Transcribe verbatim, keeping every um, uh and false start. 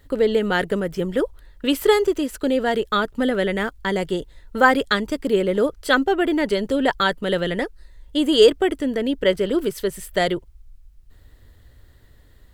కు వెళ్లే మార్గమధ్యంలో విశ్రాంతి తీసుకునే వారి ఆత్మల వలన అలాగే వారి అంత్యక్రియలలో చంపబడిన జంతువుల ఆత్మల వలన ఇది ఏర్పడుతుందని ప్రజలు విశ్వసిస్తారు.